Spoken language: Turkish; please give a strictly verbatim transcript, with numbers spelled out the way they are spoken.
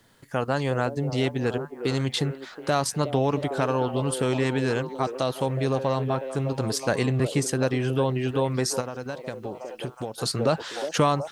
tekrardan yöneldim diyebilirim. Benim için de aslında doğru bir karar olduğunu söyleyebilirim. Hatta son bir yıla falan baktığımda da mesela elimdeki hisseler yüzde on, yüzde on beş zarar ederken bu Türk borsasında şu an